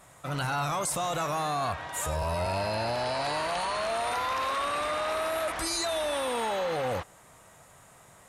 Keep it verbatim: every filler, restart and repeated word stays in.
Herausforderer Fabio.